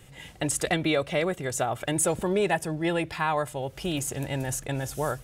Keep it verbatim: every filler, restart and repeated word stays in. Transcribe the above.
and, st and be okay with yourself. And so for me, that's a really powerful piece in, in, this, in this work.